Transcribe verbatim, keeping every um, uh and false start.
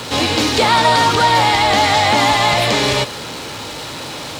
Get away.